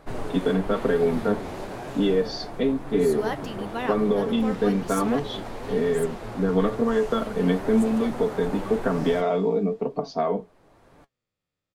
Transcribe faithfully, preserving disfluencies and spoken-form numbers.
quitan esta pregunta, y es en que cuando intentamos eh, de alguna forma en, esta, en este mundo hipotético cambiar algo de nuestro pasado,